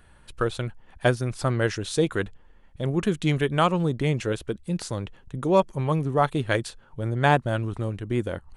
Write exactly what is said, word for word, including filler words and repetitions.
this person as in some measure sacred, and would have deemed it not only dangerous but insolent to go up among the rocky heights when the madman was known to be there.